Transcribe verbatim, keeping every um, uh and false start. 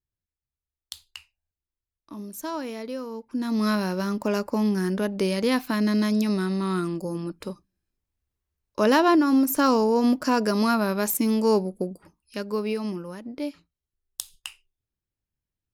Omusawo yali ow'okunamu abo abankolako nga ndwadde yali afaanana nnyo maama wange omuto. Olaba n'omusawo ow'omukaaga mu abo abasinga obukugu yagobye omulwadde.